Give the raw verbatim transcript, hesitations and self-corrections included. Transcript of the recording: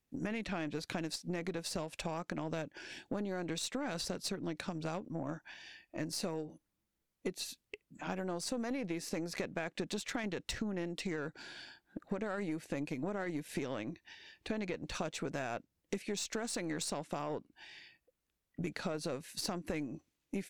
many times as kind of negative self-talk and all that. When you're under stress, that certainly comes out more. And so it's, I don't know, so many of these things get back to just trying to tune into your, what are you thinking? What are you feeling? Trying to get in touch with that. If you're stressing yourself out because of something, you,